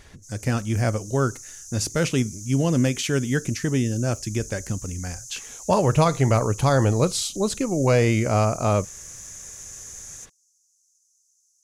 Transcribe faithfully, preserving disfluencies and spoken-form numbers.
account you have at work. And especially you want to make sure that you're contributing enough to get that company match. While we're talking about retirement, let's let's give away uh, a